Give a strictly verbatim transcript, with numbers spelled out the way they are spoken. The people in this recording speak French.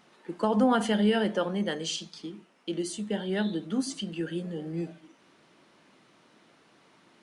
Le cordon inférieur est orné d'un échiquier et le supérieur de douze figurines nues.